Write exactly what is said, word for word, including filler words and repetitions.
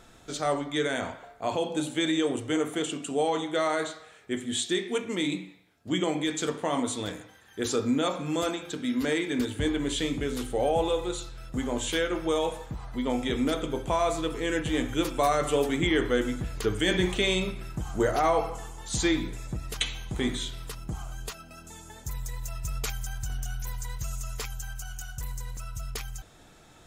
This is how we get out. I hope this video was beneficial to all you guys. If you stick with me, we're going to get to the promised land. It's enough money to be made in this vending machine business for all of us. We're going to share the wealth. We're going to give nothing but positive energy and good vibes over here, baby. The Vending King, we're out. See you. Peace.